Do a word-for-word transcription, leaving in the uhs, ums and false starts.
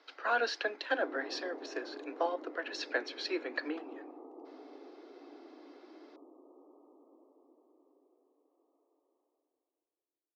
Protestant tenebrae services involve the participants receiving communion.